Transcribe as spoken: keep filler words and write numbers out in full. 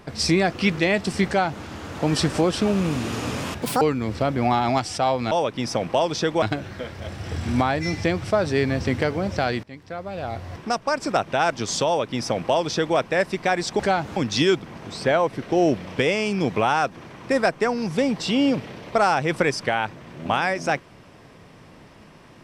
Sim, aqui dentro fica como se fosse um forno, sabe? Uma, uma sauna. Aqui em São Paulo chegou a... Mas não tem o que fazer, né? Tem que aguentar e tem que trabalhar. Na parte da tarde, o sol aqui em São Paulo chegou até a ficar escondido. O céu ficou bem nublado. Teve até um ventinho para refrescar. Mas aqui